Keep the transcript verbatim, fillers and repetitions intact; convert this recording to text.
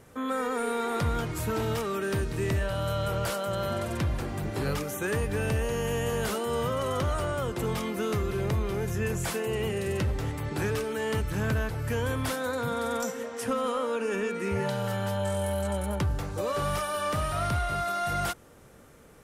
छोड़ दिया जब से गए हो तुम दूर मुझसे, दिल ने धड़कना छोड़ दिया।